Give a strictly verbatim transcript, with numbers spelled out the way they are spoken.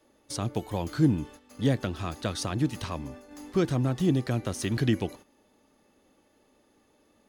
ศาลปกครองขึ้นแยกต่างหากจากศาลยุติธรรมเพื่อทำหน้าที่ในการตัดสินคดีปก